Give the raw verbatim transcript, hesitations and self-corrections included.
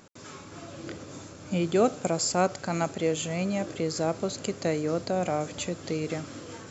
идет просадка напряжения при запуске тойота рав четыре